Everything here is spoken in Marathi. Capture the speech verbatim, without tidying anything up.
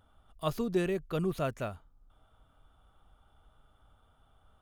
असू दे रे कनुसाचा.